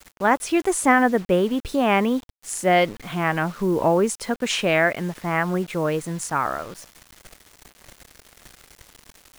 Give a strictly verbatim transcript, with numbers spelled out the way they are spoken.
"Let's hear the sound of the baby piano," said Hannah, who always took a share in the family joys and sorrows.